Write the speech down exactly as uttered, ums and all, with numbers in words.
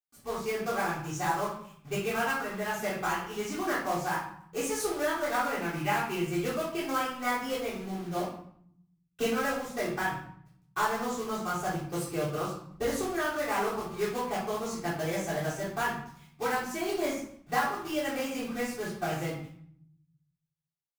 por ciento garantizado de que van a aprender a hacer pan. Y les digo una cosa, ese es un gran regalo de Navidad. Fíjense, yo creo que no hay nadie en el mundo que no le guste el pan. Habemos unos más adictos que otros, pero es un gran regalo porque yo creo que a todos nos encantaría saber hacer pan. What I'm saying is, that would be an amazing Christmas present